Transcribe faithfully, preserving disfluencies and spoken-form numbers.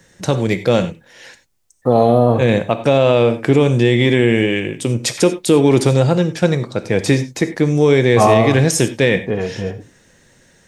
다 보니까 아, 네, 아까 그런 얘기를 좀 직접적으로 저는 하는 편인 것 같아요. 재택근무에 대해서 얘기를 아, 했을 때, 네네.